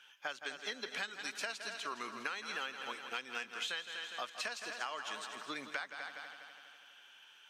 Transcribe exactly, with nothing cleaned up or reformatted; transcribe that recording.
has been independently tested to remove ninety-nine point nine nine percent of tested allergens, including back